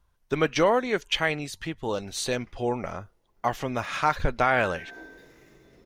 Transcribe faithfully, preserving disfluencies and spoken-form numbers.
The majority of Chinese people in Semporna are from the Hakka dialect.